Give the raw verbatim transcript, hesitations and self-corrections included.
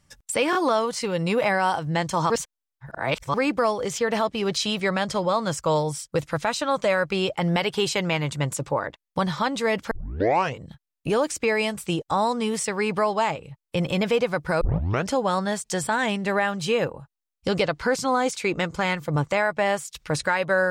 Say hello to a new era of mental health. Right. Cerebral is here to help you achieve your mental wellness goals with professional therapy and medication management support. one hundred percent. You'll experience the all-new Cerebral Way, an innovative approach to mental wellness designed around you. You'll get a personalized treatment plan from a therapist, prescriber,